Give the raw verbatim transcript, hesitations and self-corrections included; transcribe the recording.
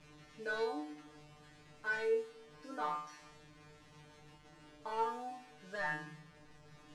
No, I do not. All then.